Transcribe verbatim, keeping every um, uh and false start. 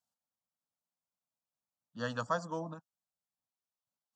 E ainda faz gol, né?